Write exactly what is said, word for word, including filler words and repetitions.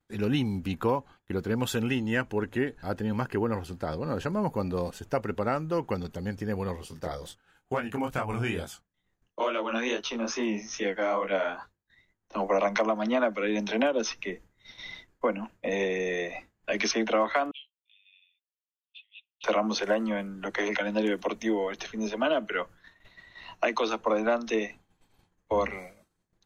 el olímpico, que lo tenemos en línea porque ha tenido más que buenos resultados. Bueno, lo llamamos cuando se está preparando, cuando también tiene buenos resultados. Juan, ¿cómo estás? Buenos días. Hola, buenos días, Chino. Sí, sí, acá ahora estamos por arrancar la mañana para ir a entrenar, así que, bueno, eh, hay que seguir trabajando. Cerramos el año en lo que es el calendario deportivo este fin de semana, pero hay cosas por delante por,